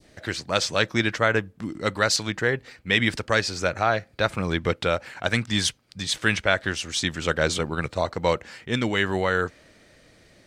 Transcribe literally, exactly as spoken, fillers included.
less likely to try to aggressively trade. Maybe if the price is that high, definitely. But uh, I think these these fringe Packers receivers are guys that we're going to talk about in the waiver wire